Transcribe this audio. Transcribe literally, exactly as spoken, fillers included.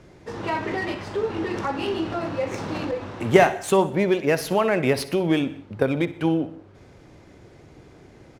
Capital X two into again into S three. Yeah, so we will S one and S two will, there will be two